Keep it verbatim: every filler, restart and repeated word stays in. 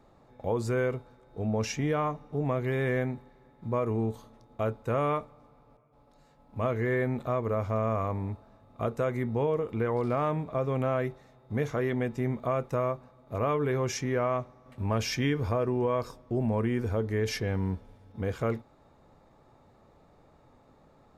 עוזר ומושיע ומגן, ברוך אתה. מגן אברהם, אתה גיבור לעולם אדוני, מחיי מתים אתה, רב להושיע, משיב הרוח ומוריד הגשם, מחל